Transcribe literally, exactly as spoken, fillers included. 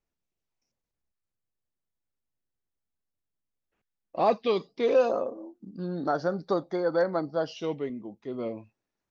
اه تركيا. مم، عشان تركيا دايما فيها الشوبينج وكده.